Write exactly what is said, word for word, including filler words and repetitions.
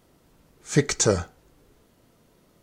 Victor